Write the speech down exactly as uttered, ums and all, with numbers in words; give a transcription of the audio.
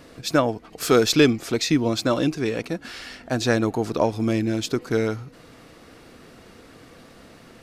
snel of uh, slim, flexibel en snel in te werken. En zijn ook over het algemeen een stuk uh,